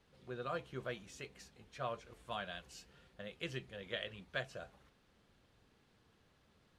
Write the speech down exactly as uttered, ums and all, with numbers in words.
with an I Q of eighty-six in charge of finance, and it isn't going to get any better.